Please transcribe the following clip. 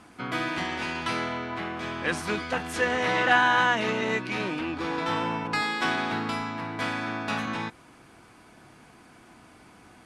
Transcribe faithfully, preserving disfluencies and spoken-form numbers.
Ez dut atzera egingo.